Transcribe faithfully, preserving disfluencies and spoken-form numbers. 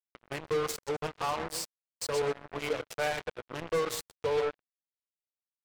members open house. So we attract the members to go